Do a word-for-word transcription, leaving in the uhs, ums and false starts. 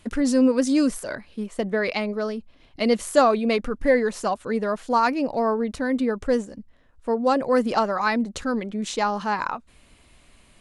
"I presume it was you, sir," he said very angrily, "and if so, you may prepare yourself for either a flogging or a return to your prison. For one or the other I am determined you shall have."